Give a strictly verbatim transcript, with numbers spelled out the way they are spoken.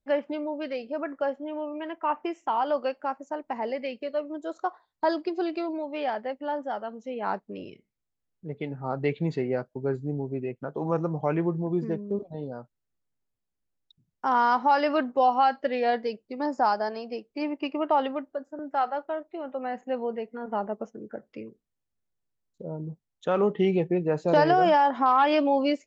Ghazni movie देखी है, but Ghazni movie मैंने काफी साल हो गए, काफी साल पहले देखी है, तो अभी मुझे उसका हल्की फुल्की मूवी याद है, फिलहाल ज्यादा मुझे याद नहीं है। लेकिन हाँ, देखनी चाहिए आपको गजनी मूवी, देखना तो मतलब हॉलीवुड मूवीज देखते हो हम्म। कि नहीं आप? आ हॉलीवुड बहुत रेयर देखती हूँ, मैं ज्यादा नहीं देखती क्योंकि मैं टॉलीवुड पसंद ज्यादा करती हूँ, तो मैं इसलिए वो देखना ज्यादा पसंद करती हूँ। चलो, चलो ठीक है फिर, जैसा चलो रहेगा। यार, हाँ ये मूवीज